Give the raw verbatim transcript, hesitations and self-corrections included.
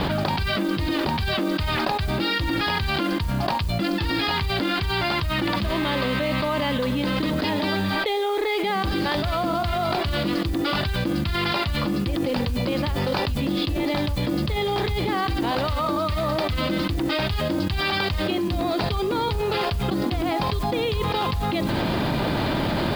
Tómalo, decóralo y estrújalo, te lo regalo. Mételo en pedazos y digiérelo, te lo regalo. Que no son hombres los de tu tipo, que